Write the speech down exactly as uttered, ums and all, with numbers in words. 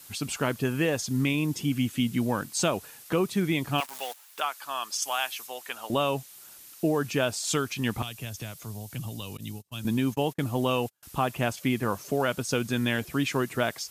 or subscribe to this main T V feed you weren't. So go to theincomparable.com slash Vulcan Hello, or just search in your podcast app for Vulcan Hello, and you will find the new Vulcan Hello podcast feed. There are four episodes in there, three short tracks,